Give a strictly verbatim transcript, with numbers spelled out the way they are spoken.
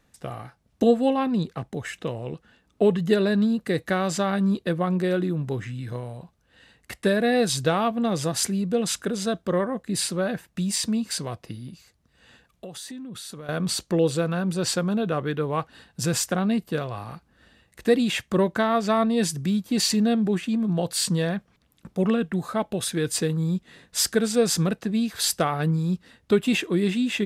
Povolaný apoštol, oddělený ke kázání evangelium Božího, které zdávna zaslíbil skrze proroky své v písmích svatých, o synu svém splozeném ze semene Davidova ze strany těla, kterýž prokázán jest býti synem Božím mocně podle ducha posvěcení skrze z mrtvých vstání, totiž o Ježíši